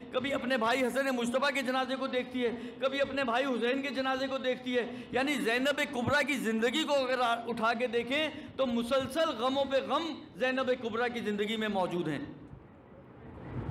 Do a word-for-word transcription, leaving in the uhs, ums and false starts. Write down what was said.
कभी अपने भाई हसन मुस्तफ़ा के जनाजे को देखती है, कभी अपने भाई हुसैन के जनाजे को देखती है। यानी ज़ैनब कुबरा की ज़िंदगी को अगर उठा के देखें तो मुसलसल गमों पे गम ज़ैनब कुबरा की ज़िंदगी में मौजूद हैं।